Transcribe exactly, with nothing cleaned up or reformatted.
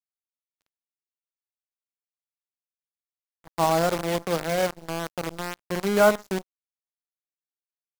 हाँ यार वो तो है, मैं फिर मैं फिर भी यार